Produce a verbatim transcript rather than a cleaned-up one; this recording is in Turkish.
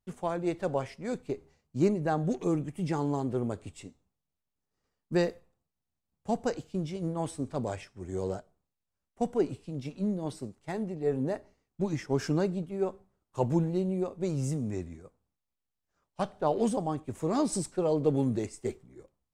bir faaliyete başlıyor ki yeniden bu örgütü canlandırmak için. Ve Papa ikinci. Innocent'a başvuruyorlar. Papa ikinci. Innocent kendilerine bu iş hoşuna gidiyor, kabulleniyor ve izin veriyor. Hatta o zamanki Fransız kralı da bunu destekliyor.